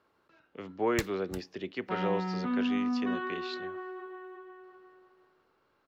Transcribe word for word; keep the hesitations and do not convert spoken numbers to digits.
В бой идут одни старики, пожалуйста, закажите на песню.